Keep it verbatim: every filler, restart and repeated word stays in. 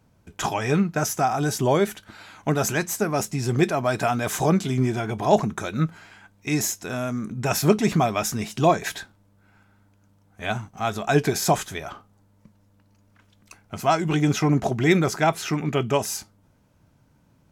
betreuen, dass da alles läuft. Und das Letzte, was diese Mitarbeiter an der Frontlinie da gebrauchen können, ist, ähm, dass wirklich mal was nicht läuft. Ja, also alte Software. Das war übrigens schon ein Problem, das gab es schon unter DOS.